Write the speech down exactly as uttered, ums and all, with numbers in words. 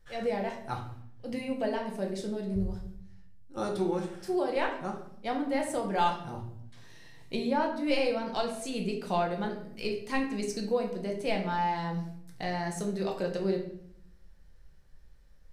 Ja, det gjør det. Ja. Og du jobber lenge for Visjon Norge nå? Ja, to år. To år, ja? Ja. Ja, men det er så bra. Ja. Ja, du er jo en allsidig kar, men jeg tenkte vi skulle gå inn på det temaet eh, som du akkurat har vært